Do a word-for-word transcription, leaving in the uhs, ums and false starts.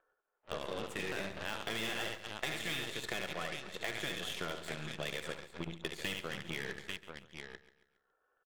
Oh, let's see it again. I mean, I, extern is just kind of like, extern is just strokes, and like, it's like, when you, it's safer in here. Safer in here.